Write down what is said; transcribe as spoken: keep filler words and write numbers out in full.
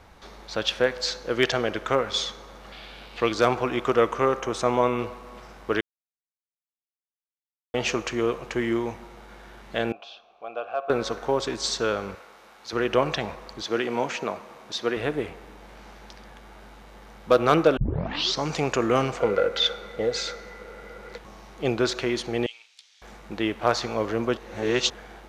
such facts every time it occurs. For example, it could occur to someone very influential to you, to you, and when that happens, of course, it's um, it's very daunting, it's very emotional, it's very heavy. But nonetheless, something to learn from that, yes? In this case, meaning the passing of Rinpoche,